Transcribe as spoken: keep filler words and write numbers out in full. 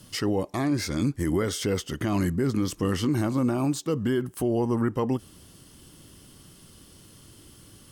Joshua Eisen, a Westchester County business person, has announced a bid for the Republican